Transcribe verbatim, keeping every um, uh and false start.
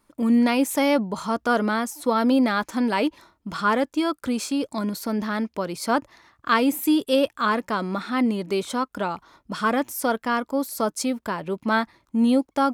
उन्नाइस सय बहत्तरमा स्वामीनाथनलाई भारतीय कृषि अनुसन्धान परिषद, आइसिएआरका महानिर्देशक र भारत सरकारको सचिवका रूपमा नियुक्त